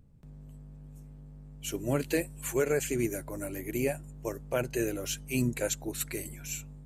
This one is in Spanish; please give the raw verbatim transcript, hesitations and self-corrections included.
Su muerte fue recibida con alegría por parte de los incas cuzqueños.